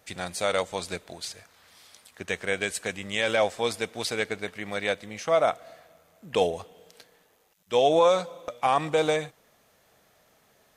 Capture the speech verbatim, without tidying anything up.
finanțare au fost depuse. Câte credeți că din ele au fost depuse de către Primăria Timișoara? Două. Două, ambele